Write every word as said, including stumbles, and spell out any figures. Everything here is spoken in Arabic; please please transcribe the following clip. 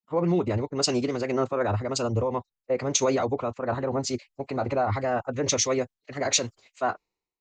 هو بالمود يعني، ممكن مثلا يجي لي مزاج ان انا اتفرج على حاجه مثلا دراما، آه كمان شويه او بكره اتفرج على حاجه رومانسي، ممكن بعد كده حاجه ادفنشر شويه، ممكن حاجه اكشن.